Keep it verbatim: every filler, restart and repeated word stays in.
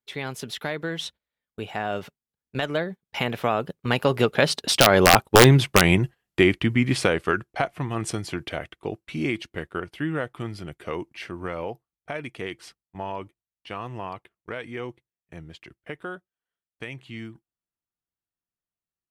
Patreon subscribers. We have Medler, Pandafrog, Michael Gilchrist, Starrylock, Williams Brain, Dave to be Deciphered, Pat from Uncensored Tactical, P H Picker, Three Raccoons in a Coat, Sherelle, Patty Cakes, Mog, John Locke, Rat Yoke, and Mister Picker. Thank you